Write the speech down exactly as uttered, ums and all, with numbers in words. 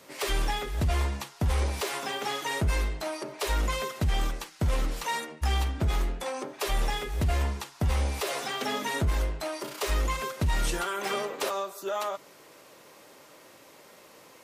Jungle of love.